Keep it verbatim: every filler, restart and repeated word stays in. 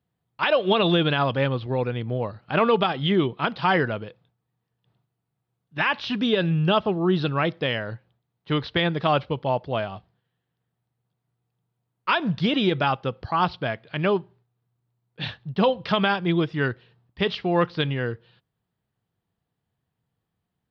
I don't want to live in Alabama's world anymore. I don't know about you. I'm tired of it. That should be enough of a reason right there to expand the college football playoff. I'm giddy about the prospect. I know, don't come at me with your pitchforks and your